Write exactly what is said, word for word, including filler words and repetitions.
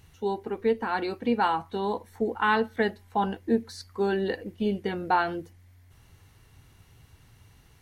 suo proprietario privato fu Alfred von Uexkll-Gyldenband.